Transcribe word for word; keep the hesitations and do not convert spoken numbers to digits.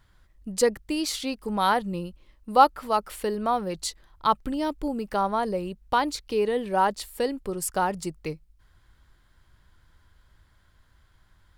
ਜਗਤੀ ਸ਼੍ਰੀਕੁਮਾਰ ਨੇ ਵੱਖ ਵੱਖ ਫ਼ਿਲਮਾਂ ਵਿੱਚ ਆਪਣੀਆਂ ਭੂਮਿਕਾਵਾਂ ਲਈ ਪੰਜ ਕੇਰਲ ਰਾਜ ਫ਼ਿਲਮ ਪੁਰਸਕਾਰ ਜਿੱਤੇ।